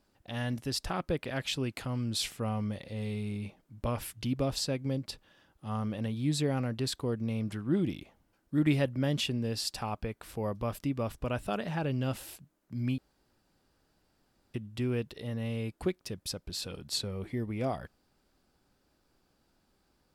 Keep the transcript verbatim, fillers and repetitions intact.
And this topic actually comes from a buff debuff segment um, and a user on our Discord named Rudy. Rudy had mentioned this topic for a buff debuff, but I thought it had enough meat to do it in a quick tips episode, so here we are.